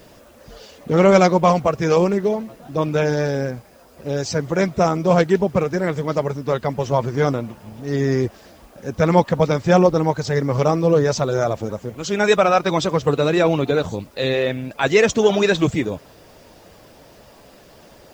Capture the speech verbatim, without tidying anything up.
Yo creo que la Copa es un partido único, donde eh, se enfrentan dos equipos, pero tienen el cincuenta por ciento del campo sus aficiones. Y eh, tenemos que potenciarlo, tenemos que seguir mejorándolo, y esa es la idea de la Federación. No soy nadie para darte consejos, pero te daría uno y te dejo. Eh, ayer estuvo muy deslucido.